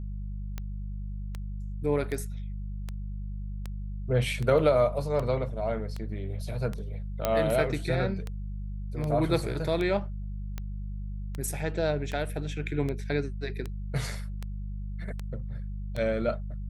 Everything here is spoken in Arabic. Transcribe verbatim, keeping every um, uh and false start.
دورك اسأل. ماشي. دولة أصغر دولة في العالم يا سيدي، مساحتها قد إيه؟ آه لا مش مساحتها قد الفاتيكان. إيه. أنت ما تعرفش موجودة في مساحتها؟ إيطاليا. مساحتها مش عارف حداشر كيلو متر حاجة زي كده. آه لا.